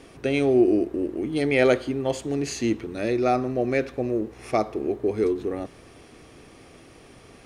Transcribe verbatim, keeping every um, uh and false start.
tem o, o, o I M L aqui no nosso município, né? E lá no momento como o fato ocorreu durante